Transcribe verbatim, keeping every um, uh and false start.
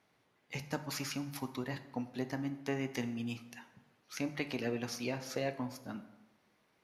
Esta posición futura es completamente determinista, siempre que la velocidad sea constante.